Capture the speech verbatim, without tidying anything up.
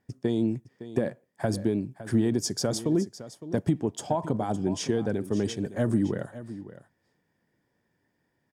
thing that has been created successfully, that people talk about it and share that information everywhere.